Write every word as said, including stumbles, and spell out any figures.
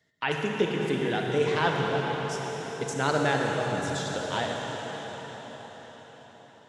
I think they can figure it out. They have the weapons. It's not a matter of weapons, it's just a I